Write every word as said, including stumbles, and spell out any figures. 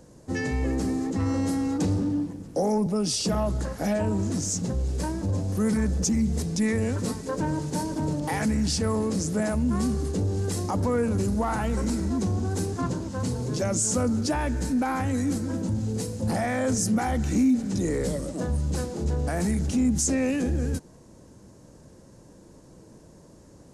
Oh, the shark has pretty teeth, dear, and he shows them a pearly white. Just a jackknife has back heat, dear, and he keeps it